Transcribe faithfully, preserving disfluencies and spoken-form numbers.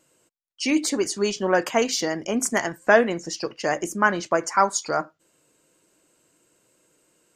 Due to its regional location, internet and phone infrastructure is managed by Telstra.